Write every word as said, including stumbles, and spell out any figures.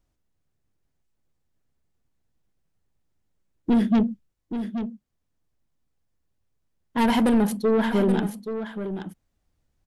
مهم. مهم. انا بحب المفتوح والمقفول.